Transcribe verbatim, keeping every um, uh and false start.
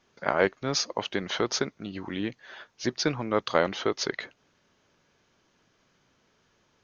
Ereignis auf den vierzehnten Juli siebzehnhundertdreiundvierzig.